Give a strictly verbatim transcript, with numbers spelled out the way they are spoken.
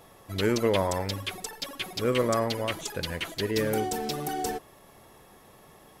move along. Move along, watch the next video.